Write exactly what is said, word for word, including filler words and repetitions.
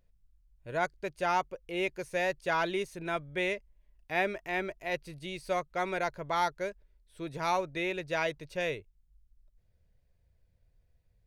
रक्तचाप एक सए चालीस नब्बे एम एम एच जी सँ कम रखबाक सुझाव देल जायत छै।